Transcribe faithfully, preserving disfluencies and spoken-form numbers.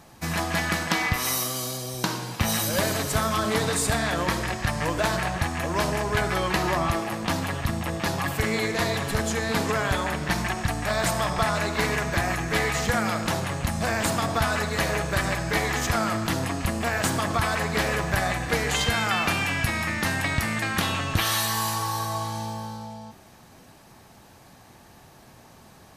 Every time I hear the sound of that roll rhythm rock, my feet ain't touching ground. Ask my body get a back, big shot. Ask my body get a back, big shot. Ask my body get a back, big shot.